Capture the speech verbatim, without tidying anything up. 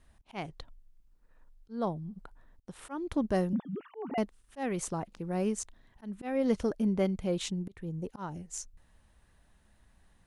Head. Long. The frontal bone, head very slightly raised, and very little indentation between the eyes.